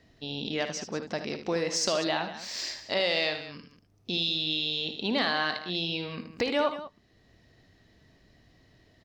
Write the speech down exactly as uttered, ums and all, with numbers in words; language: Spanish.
y, y darse cuenta que puede sola. Eh, y, y nada, y, pero